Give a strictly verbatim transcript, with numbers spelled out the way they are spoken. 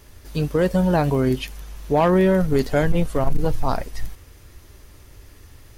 In Breton language, warrior returning from the fight.